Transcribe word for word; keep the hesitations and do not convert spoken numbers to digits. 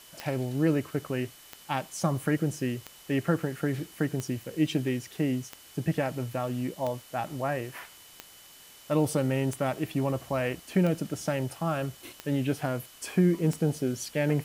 table really quickly at some frequency, the appropriate fre frequency for each of these keys to pick out the value of that wave. That also means that if you want to play two notes at the same time, then you just have two instances scanning